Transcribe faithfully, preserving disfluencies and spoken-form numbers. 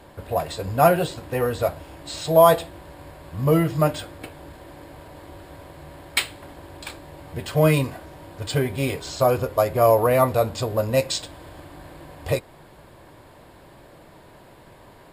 the place. And notice that there is a slight movement between the two gears so that they go around until the next